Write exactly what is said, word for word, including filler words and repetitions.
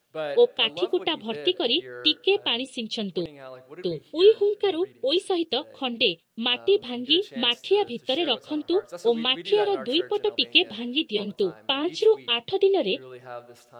ଓ କାଠି କୁଟା ଭର୍ତ୍ତି କରି ଟିକେ ପାଣି ସିଞ୍ଚନ୍ତୁ। ଉଇ ହୁଙ୍କାରୁ ଉଇ ସହିତ ଖଣ୍ଡେ ମାଟି ଭାଙ୍ଗି ମାଠିଆ ଭିତରେ ରଖନ୍ତୁ ଓ ମାଠିଆର ଦୁଇ ପଟ ଟିକେ ଭାଙ୍ଗି ଦିଅନ୍ତୁ। ପାଞ୍ଚରୁ ଆଠ ଦିନରେ